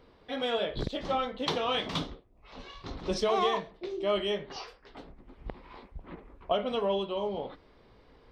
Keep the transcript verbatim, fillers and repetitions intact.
Amelia, just keep going, keep going. Let's go again. Go again. Open the roller door more.